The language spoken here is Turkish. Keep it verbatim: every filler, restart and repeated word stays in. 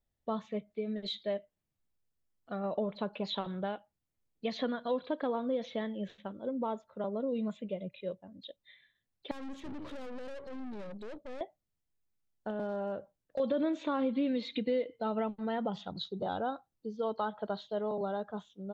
bahsettiğimiz işte e, ortak yaşamda yaşanan ortak alanda yaşayan insanların bazı kurallara uyması gerekiyor bence. Kendisi bu kurallara uymuyordu ve e, odanın sahibiymiş gibi davranmaya başlamıştı bir ara. Biz de oda arkadaşları olarak aslında